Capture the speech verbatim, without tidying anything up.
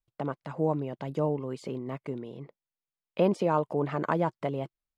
kiinnittämättä huomiota jouluisiin näkymiin. Ensi alkuun hän ajatteli,